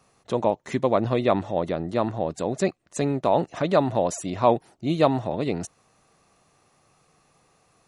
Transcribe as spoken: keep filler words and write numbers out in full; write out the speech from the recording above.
中國決不允許任何人、任何組織、政黨喺任何時候以任何嘅形式